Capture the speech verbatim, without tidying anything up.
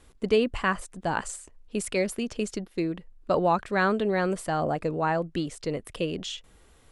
The day passed thus. He scarcely tasted food, but walked round and round the cell like a wild beast in its cage.